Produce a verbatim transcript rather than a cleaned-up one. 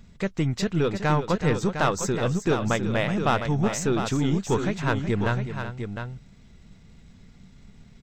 Marketing chất lượng cao có thể giúp tạo sự ấn tượng mạnh mẽ và thu hút sự chú ý của khách hàng tiềm năng.